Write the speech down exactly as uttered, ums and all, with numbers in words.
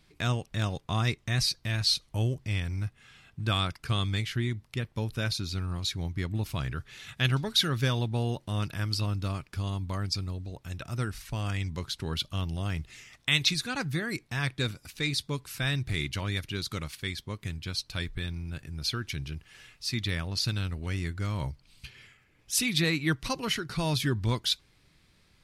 L L I S S O N dot com. Make sure you get both S's in or else you won't be able to find her. And her books are available on Amazon dot com, Barnes and Noble, and other fine bookstores online. And she's got a very active Facebook fan page. All you have to do is go to Facebook and just type in in the search engine C J Ellison, and away you go. C J, your publisher calls your books